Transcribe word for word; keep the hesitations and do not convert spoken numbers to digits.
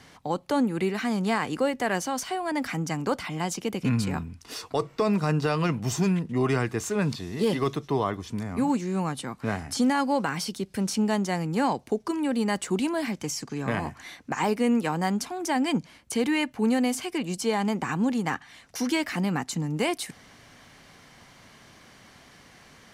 어떤 요리를 하느냐 이거에 따라서 사용하는 간장도 달라지게 되겠죠. 음, 어떤 간장을 무슨 요리할 때 쓰는지 예. 이것도 또 알고 싶네요. 이거 유용하죠. 네. 진하고 맛이 깊은 진간장은요. 볶음 요리나 조림을 할 때 쓰고요. 네. 맑은 연한 청장은 재료의 본연의 색을 유지하는 나물이나 국의 간을 맞추는데 주로